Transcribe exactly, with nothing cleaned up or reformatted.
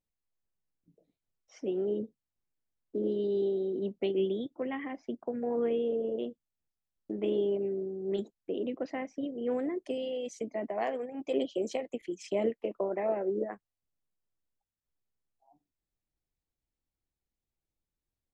Sí, y, y películas así como de, de misterio y cosas así. Vi una que se trataba de una inteligencia artificial que cobraba vida.